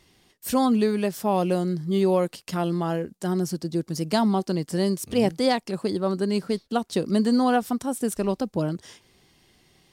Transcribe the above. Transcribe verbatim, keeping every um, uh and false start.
Från Luleå, Falun, New York, Kalmar. Där han har suttit och gjort musik gammalt och nytt. Så det är en spretig jäkla skiva, men den är skitlattjo. Men det är några fantastiska låtar på den.